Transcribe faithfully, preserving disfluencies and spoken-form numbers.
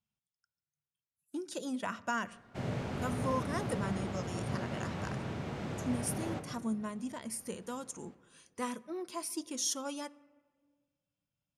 این که این رهبر و واقعا به معنای واقعی کلمه رهبر تونسته توانمندی و استعداد رو در اون کسی که شاید